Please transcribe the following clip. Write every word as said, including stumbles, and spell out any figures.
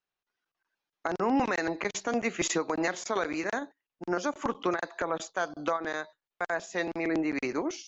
En un moment en què és tan difícil guanyar-se la vida, ¿no és afortunat que l'Estat done per a cent mil individus?